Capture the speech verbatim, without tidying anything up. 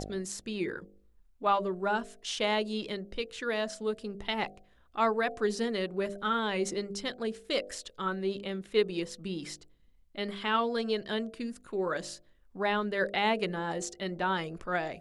Scotsman's spear, while the rough, shaggy, and picturesque-looking pack are represented with eyes intently fixed on the amphibious beast, and howling in uncouth chorus round their agonized and dying prey.